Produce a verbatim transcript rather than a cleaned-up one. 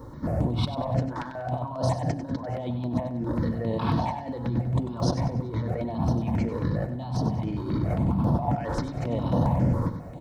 وإشارة مع رؤساء المنطقة جايين هم الحالة اللي قدوا يصح فيها بين ذيك الناس اللي قطعت ذيك